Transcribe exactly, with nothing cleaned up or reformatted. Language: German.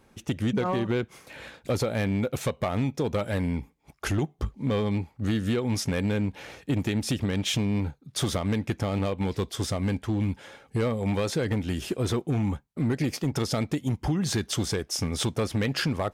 richtig wiedergebe. Ja. Also ein Verband oder ein Club, äh, wie wir uns nennen, in dem sich Menschen zusammengetan haben oder zusammentun. Ja, um was eigentlich? Also um möglichst interessante Impulse zu setzen, so dass Menschen wachsen.